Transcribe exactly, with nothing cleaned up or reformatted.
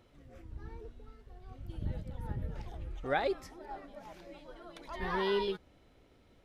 Right? Really